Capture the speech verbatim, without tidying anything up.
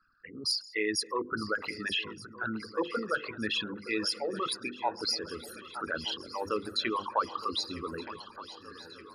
is open recognition, and open recognition is almost the opposite of credentialing, although the two are quite closely related.